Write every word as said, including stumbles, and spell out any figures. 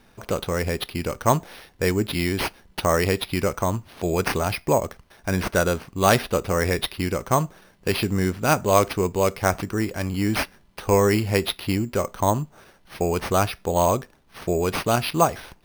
dot tori h q dot com, they would use torihq.com forward slash blog. And instead of life dot tori h q dot com, they should move that blog to a blog category and use torihq.com forward slash blog forward slash life.